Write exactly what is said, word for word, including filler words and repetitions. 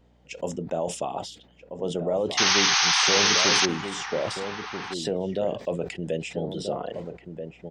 of the Belfast was a relatively conservatively stressed cylinder of a conventional design.